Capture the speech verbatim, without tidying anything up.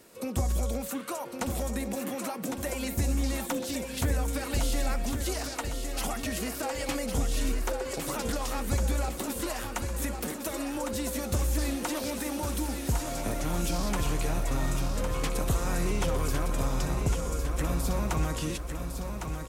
On doit prendre on fout le camp, on prend des bonbons de la bouteille, les ennemis les outils. Je vais leur faire lécher la gouttière. Je crois que je vais salir mes Gucci. On fera de l'or avec de la poussière. Ces putains de maudits yeux d'enfeux, ils me diront des mots doux. Y'a plein de gens mais je regarde pas. T'as trahi, j'en reviens pas. Plein de sang dans ma quiche, plein de sang dans ma